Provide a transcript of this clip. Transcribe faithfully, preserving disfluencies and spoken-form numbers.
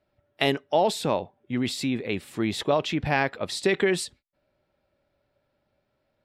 And also, you receive a free Squelchy pack of stickers.